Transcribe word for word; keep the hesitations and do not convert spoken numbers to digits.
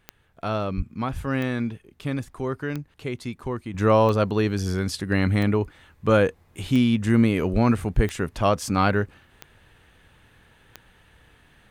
Um, my friend Kenneth Corcoran, K T Corky Draws, I believe is his Instagram handle, but he drew me a wonderful picture of Todd Snyder.